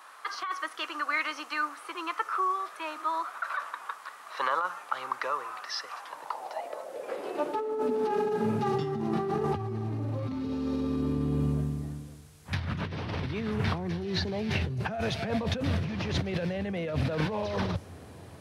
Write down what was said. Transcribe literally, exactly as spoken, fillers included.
Much chance of escaping the weird as you do sitting at the cool table. Fenella, I am going to sit at the cool table. You are an hallucination. Harris Pemberton, you just made an enemy of the wrong...